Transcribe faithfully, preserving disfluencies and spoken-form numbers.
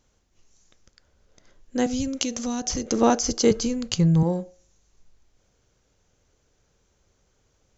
новинки двадцать двадцать один кино